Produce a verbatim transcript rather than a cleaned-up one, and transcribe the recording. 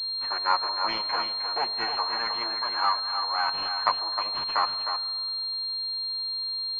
to another week of digital energy we've been out for the last couple of weeks, trust me.